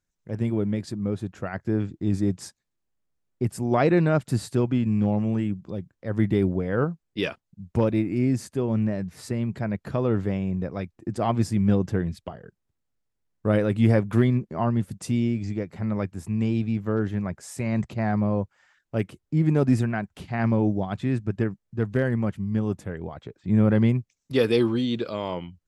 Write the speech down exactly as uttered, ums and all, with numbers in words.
I think what makes it most attractive is it's it's light enough to still be normally like everyday wear. Yeah. But it is still in that same kind of color vein that like it's obviously military inspired. Right? Like you have green army fatigues, you got kind of like this navy version, like sand camo. Like even though these are not camo watches, but they're they're very much military watches. You know what I mean? Yeah, they read um